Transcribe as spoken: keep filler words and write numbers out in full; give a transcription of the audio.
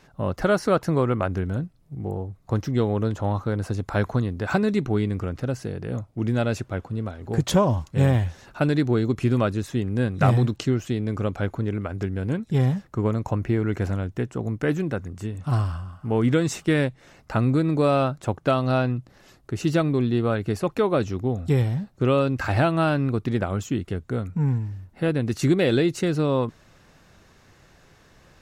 어, 테라스 같은 거를 만들면 뭐 건축 용어로는 정확하게는 사실 발코니인데 하늘이 보이는 그런 테라스여야 돼요. 우리나라식 발코니 말고. 그렇죠. 예. 예. 하늘이 보이고 비도 맞을 수 있는 나무도 예. 키울 수 있는 그런 발코니를 만들면은 예. 그거는 건폐율을 계산할 때 조금 빼준다든지 아. 뭐 이런 식의 당근과 적당한 그 시장 논리와 이렇게 섞여가지고 예. 그런 다양한 것들이 나올 수 있게끔 음. 해야 되는데 지금의 엘에이치에서